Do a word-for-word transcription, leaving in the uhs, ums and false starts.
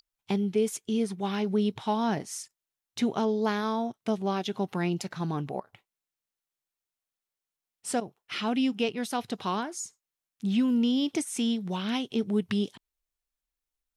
And this is why we pause, to allow the logical brain to come on board. So how do you get yourself to pause? You need to see why it would be